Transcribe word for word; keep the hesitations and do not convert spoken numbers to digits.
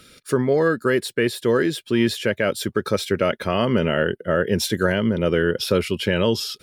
For more great space stories, please check out supercluster dot com and our, our Instagram and other social channels.